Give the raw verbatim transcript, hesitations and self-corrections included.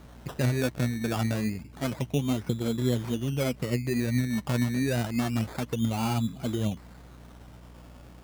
تهيئة بالعمل. الحكومة الفيدرالية الجديدة تؤدي اليمين القانونية أمام الحاكم العام اليوم.